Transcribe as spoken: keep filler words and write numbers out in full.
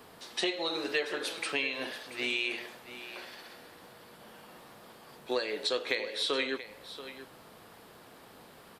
Take a look at the difference between the blades. Okay, so you're